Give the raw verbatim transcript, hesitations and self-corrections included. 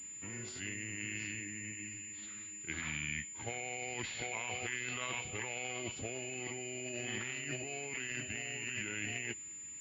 ای کاش اهلت را فرو می‌بریدی